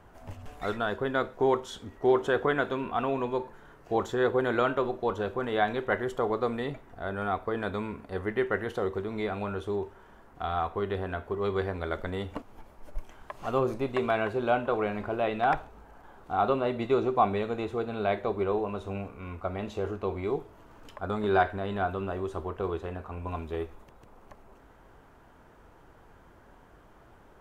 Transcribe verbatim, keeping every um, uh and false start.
aduna aikoina codes code se aikoina tum anu nubu code se aikoina learn to code se aikoina yangi practice to godam ni aduna aikoina dum everyday practice to khudungi angon su akoi de hena kut oi ba hengalakani ado hojiti d minor se learn to ren khala ina adom nai video su pambe ko de soidan like to biro amasung comment share su to biu adongi like na ina adom nai bu support to ba sai na khangbangam jai